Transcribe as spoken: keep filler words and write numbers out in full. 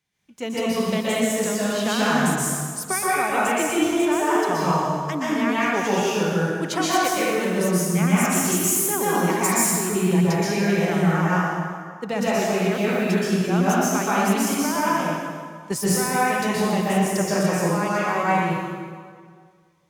Dental Defense System shines. Sprite products contain xylitol, a natural sugar, which helps get rid of those nasty, smelly, acid-creating bacteria in our mouth. The best way to care for your teeth and gums is by using Sprite. The Sprite Dental Defense System has a wide variety